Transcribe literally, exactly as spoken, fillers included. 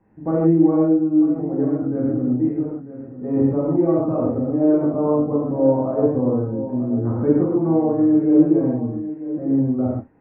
Un país igual, como ya les repetí, eh, está muy avanzado, está muy avanzado en cuanto a eso, en, en aspectos que uno ve día a día, en, en las